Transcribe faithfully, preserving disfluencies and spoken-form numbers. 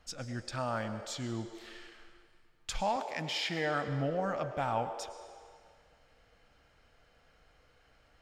of your time to talk and share more about